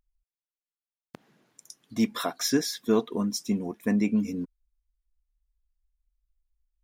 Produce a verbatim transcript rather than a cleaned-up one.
Die Praxis wird uns die notwendigen Hinweise